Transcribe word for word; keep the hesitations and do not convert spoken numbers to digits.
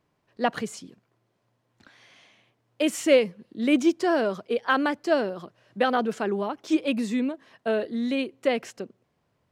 l'apprécie. Et c'est l'éditeur et amateur Bernard de Fallois qui exhume euh, les textes